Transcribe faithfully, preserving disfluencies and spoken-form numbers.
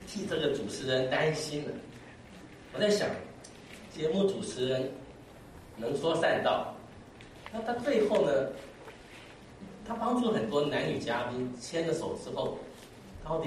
替这个主持人担心了。我在想，节目主持人能说善道，那他最后呢，他帮助很多男女嘉宾牵了手之后，到底